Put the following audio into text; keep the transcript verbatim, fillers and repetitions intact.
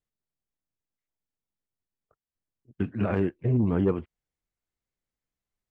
لا هي هي